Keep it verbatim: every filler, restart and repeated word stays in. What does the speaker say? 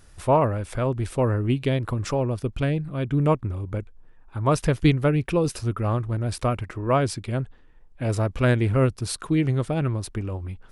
How far I fell before I regained control of the plane, I do not know, but I must have been very close to the ground when I started to rise again, as I plainly heard the squealing of animals below me.